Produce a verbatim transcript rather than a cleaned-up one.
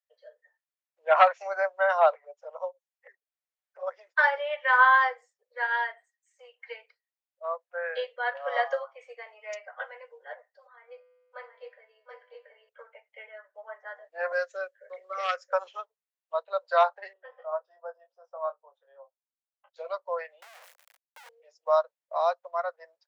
यार मुझे मैं हार गया, चलो कोई अरे राज, राज सीक्रेट एक बार खुला तो वो किसी का नहीं रहेगा। और मैंने बोला तुम्हारे मन के करीब, मन के करीब प्रोटेक्टेड है बहुत ज्यादा। ये वैसे तुम ना आजकल मतलब जाते ही अजीब अजीब से सवाल पूछ रही हो। चलो कोई नहीं, इस बार आज तुम्हारा दिन